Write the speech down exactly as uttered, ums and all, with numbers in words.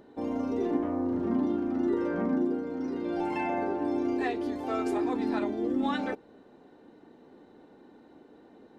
Thank you, folks. I hope you've had a wonderful